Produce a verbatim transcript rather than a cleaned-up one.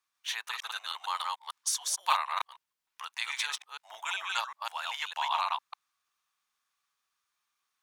ക്ഷേത്രത്തിന്റെ നിർമ്മാണം സുസ്പറാണ്, പ്രത്യേകിച്ച് മുകളിലുള്ള വലിയ പാറ.